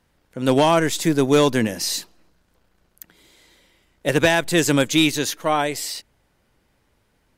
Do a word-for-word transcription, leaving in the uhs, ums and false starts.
from the waters to the wilderness. At the baptism of Jesus Christ,